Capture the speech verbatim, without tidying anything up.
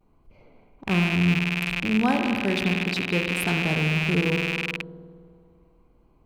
Um, what encouragement would you give to somebody who